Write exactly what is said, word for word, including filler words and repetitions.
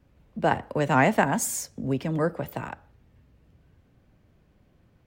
But with I F S, we can work with that.